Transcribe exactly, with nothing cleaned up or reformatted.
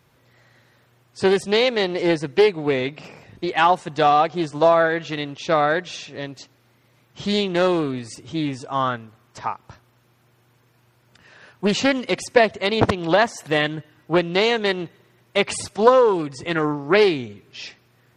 So this Naaman is a bigwig, the alpha dog. He's large and in charge, and he knows he's on top. We shouldn't expect anything less than when Naaman explodes in a rage